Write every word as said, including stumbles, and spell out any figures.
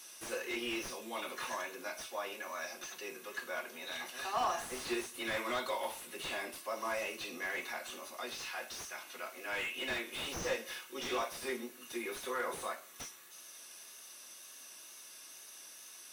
He is one of a kind, and that's why, you know, I had to do the book about him, you know. Of course. It's just, you know, when I got offered the chance by my agent, Mary Patton, I, was like, I just had to snap it up, you know. You know, she said, would you like to do, do your story? I was like,